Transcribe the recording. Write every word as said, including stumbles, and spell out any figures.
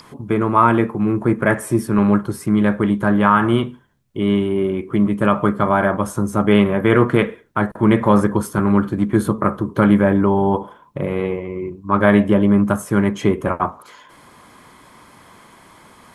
bene o male, comunque i prezzi sono molto simili a quelli italiani e quindi te la puoi cavare abbastanza bene. È vero che alcune cose costano molto di più, soprattutto a livello eh, magari di alimentazione, eccetera.